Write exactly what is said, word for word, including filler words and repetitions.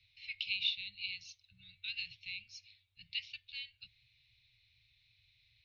Education is, among other things, a discipline of